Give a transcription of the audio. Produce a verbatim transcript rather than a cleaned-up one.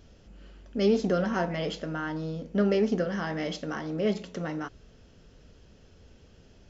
maybe he don't know how to manage the money no maybe he don't know how to manage the money maybe I just give to my mum